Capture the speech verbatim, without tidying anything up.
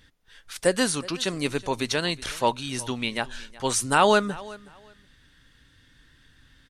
Wtedy z uczuciem niewypowiedzianej trwogi i zdumienia poznałem